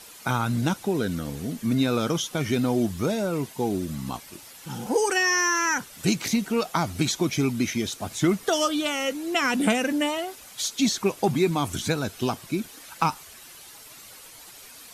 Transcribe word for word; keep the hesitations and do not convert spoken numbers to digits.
A na kolenou měl roztaženou velkou mapu. Hurá! Vykřikl a vyskočil, když je spatřil. To je nádherné! Stiskl oběma vřele tlapky a